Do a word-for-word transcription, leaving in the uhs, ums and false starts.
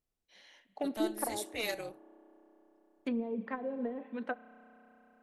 Total Complicado. desespero. Sim, aí o cara, né,